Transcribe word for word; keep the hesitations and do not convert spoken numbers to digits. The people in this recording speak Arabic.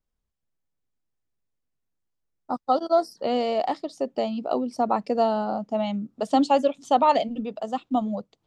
اخلص آه، اخر ستة يعني في اول سبعة كده. تمام، بس انا مش عايزة اروح في سبعة لان بيبقى زحمة موت.